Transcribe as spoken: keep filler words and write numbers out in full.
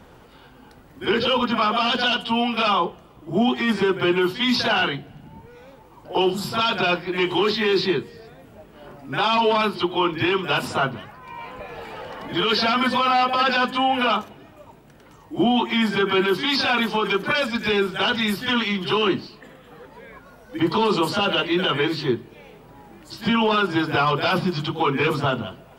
Ndechokuti baba achatunga who is a beneficiary of SADC negotiations now wants to condemn that SADC. Ndiloshamiswa na baba achatunga who is a beneficiary for the president that he still enjoys because of SADC intervention, still wants the audacity to condemn SADC.